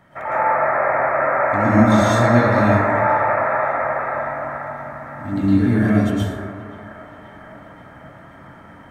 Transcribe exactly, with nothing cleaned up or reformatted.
And I just sat there, and you hear her just